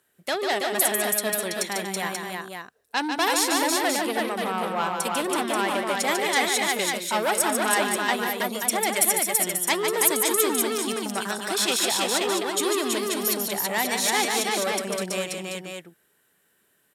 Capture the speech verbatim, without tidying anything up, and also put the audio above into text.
Daular masarautar Burtaniya an ba shi lambar girmamawa ta girmamawa daga Jami'ar Sheffield a watan Mayu alif ɗari tara da sittin. An yi masa juyin mulki kuma an kashe shi a wannan juyin mulkin soja a ranar sha biyar ga watan Janairu.